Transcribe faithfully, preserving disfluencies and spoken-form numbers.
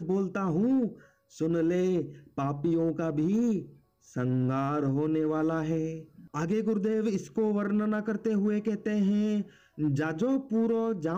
बोलता हूं, सुन ले, पापियों का भी संहार होने वाला है। आगे गुरुदेव इसको वर्णना करते हुए कहते हैं, जाजो पूरो जा